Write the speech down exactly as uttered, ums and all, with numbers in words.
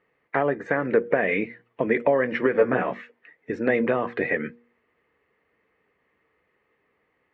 Alexander Bay on the Orange River mouth is named after him.